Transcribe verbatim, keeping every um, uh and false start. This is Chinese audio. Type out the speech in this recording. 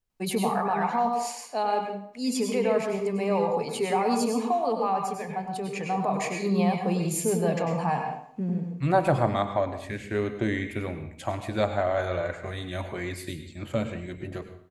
回去玩嘛，然后呃，疫情这段时间就没有回去，然后疫情后的话，基本上就只能保持一年回一次的状态。嗯，那这还蛮好的。其实对于这种长期在海外的来说，一年回一次已经算是一个比较